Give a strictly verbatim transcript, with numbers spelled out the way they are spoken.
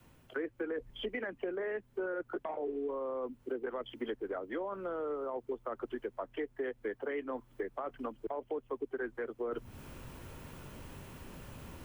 trestele și, bineînțeles, cât au uh, rezervat și bilete de avion, uh, au fost alcătuite pachete pe trei nopți, pe patru nopți, au fost făcute rezervări.